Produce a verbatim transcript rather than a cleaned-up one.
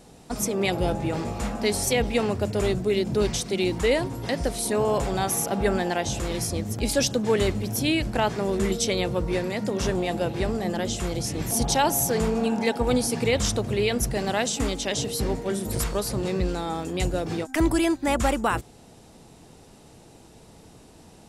Мегаобъем. То есть все объемы, которые были до четыре дэ, это все у нас объемное наращивание ресниц. И все, что более пятикратного увеличения в объеме, это уже мегаобъемное наращивание ресниц. Сейчас ни для кого не секрет, что клиентское наращивание чаще всего пользуется спросом именно мегаобъем. Конкурентная борьба.